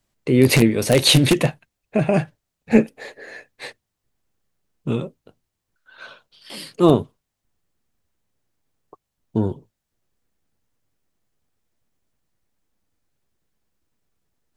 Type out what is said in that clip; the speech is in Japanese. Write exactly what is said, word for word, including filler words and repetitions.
ていうテレビを最近見た。うん。うん。うん。